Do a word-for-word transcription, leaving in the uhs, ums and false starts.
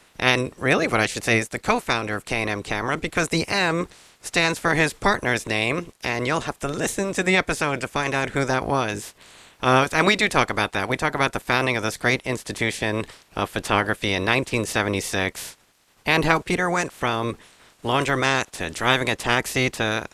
And really what I should say is the co-founder of K and M Camera, because the M stands for his partner's name, and you'll have to listen to the episode to find out who that was. Uh, and we do talk about that. We talk about the founding of this great institution of photography in nineteen seventy-six, and how Peter went from laundromat to driving a taxi to